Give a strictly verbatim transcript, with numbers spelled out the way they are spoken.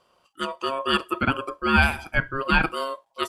entenderte para que tú puedas apoyarte y